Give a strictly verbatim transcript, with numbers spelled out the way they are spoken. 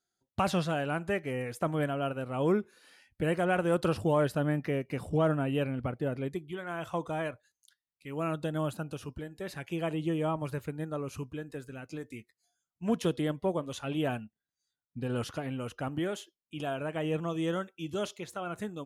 pasos adelante, que está muy bien hablar de Raúl, pero hay que hablar de otros jugadores también que, que jugaron ayer en el partido de Athletic. Julen ha dejado caer que igual no tenemos tantos suplentes. Aquí Gary y yo llevamos defendiendo a los suplentes del Athletic mucho tiempo cuando salían de los, en los cambios, y la verdad que ayer no dieron, y dos que estaban haciendo